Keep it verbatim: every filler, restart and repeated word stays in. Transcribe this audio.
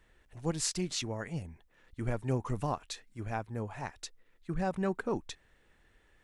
And what estates you are in? You have no cravat, you have no hat, you have no coat.